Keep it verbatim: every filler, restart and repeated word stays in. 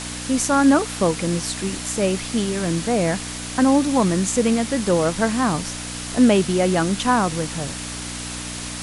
He saw no folk in the street save here and there an old woman sitting at the door of her house, and maybe a young child with her.